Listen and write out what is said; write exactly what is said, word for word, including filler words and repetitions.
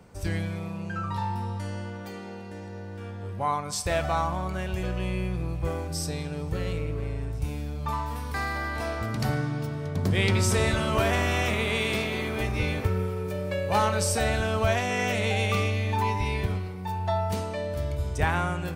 Through, I wanna step on that little blue boat, sail away with you. Baby, sail away with you. Wanna sail away with you down the